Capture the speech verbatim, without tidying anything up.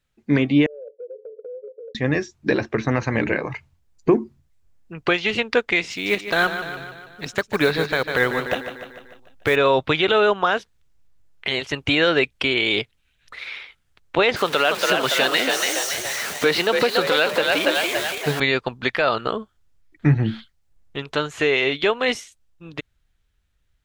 Me iría a las de las personas a mi alrededor. ¿Tú? Pues yo siento que sí está, está curiosa esta pregunta, pero pues yo lo veo más en el sentido de que puedes controlar tus emociones, pero si no puedes controlarte a ti, es medio complicado, ¿no? Ujú. Entonces, yo me